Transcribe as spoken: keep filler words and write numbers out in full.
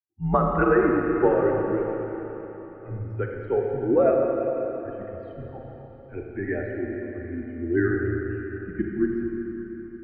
Monterey is bar and grill. I'm on the second stall to the left, as you can smell. Had a big ass order for my new jewelry. You could freak some